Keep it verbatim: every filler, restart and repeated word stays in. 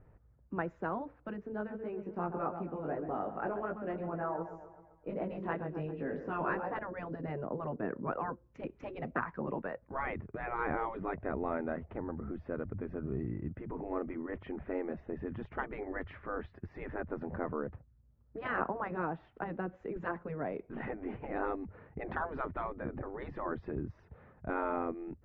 myself, but it's another thing to talk about people that I love. I don't want to put anyone else in any type of danger. So I've kind of reeled it in a little bit, or t- taken it back a little bit. Right. And I, I always like that line. I can't remember who said it, but they said people who want to be rich and famous, they said just try being rich first, see if that doesn't cover it. Yeah, oh my gosh, I, that's exactly right. the, um, in terms of, though, the, the resources, um,